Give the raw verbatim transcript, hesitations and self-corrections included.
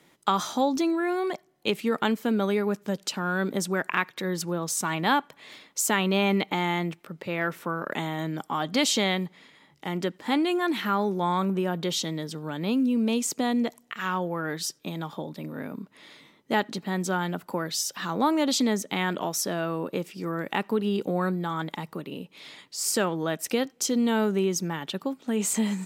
A holding room, if you're unfamiliar with the term, is where actors will sign up, sign in, and prepare for an audition. And depending on how long the audition is running, you may spend hours in a holding room. That depends on, of course, how long the audition is and also if you're equity or non-equity. So let's get to know these magical places